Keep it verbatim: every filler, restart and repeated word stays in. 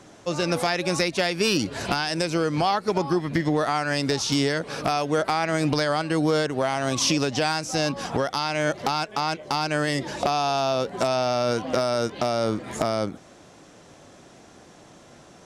In the fight against H I V. Uh, and there's a remarkable group of people we're honoring this year. Uh, we're honoring Blair Underwood, we're honoring Sheila Johnson, we're honor, on, on, honoring uh, uh, uh, uh, uh,